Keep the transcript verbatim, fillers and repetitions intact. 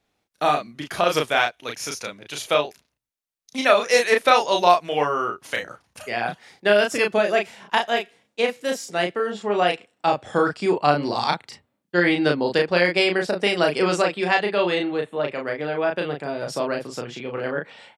um, because of that like system. It just felt, you know, it, it felt a lot more fair. Yeah, no, that's a good point. Like, I, like if the snipers were like a perk you unlocked during the multiplayer game or something, like it was like you had to go in with like a regular weapon, like a assault rifle, submachine gun, whatever,